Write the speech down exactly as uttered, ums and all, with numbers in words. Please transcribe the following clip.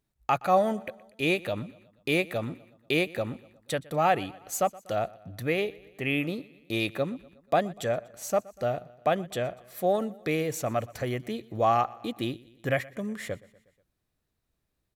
account एकम् एकम् एकं चत्वारि सप्त द्वे त्रीणि एकं पञ्च सप्त पञ्च फोन् पे समर्थयति वा इति द्रष्टुं शक्